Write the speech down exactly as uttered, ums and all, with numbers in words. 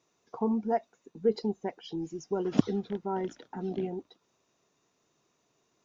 Complex written sections as well as improvised ambient.